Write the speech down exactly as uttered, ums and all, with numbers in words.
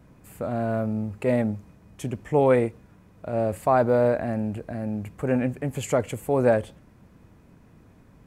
um, game to deploy uh, fiber and, and put in infrastructure for that.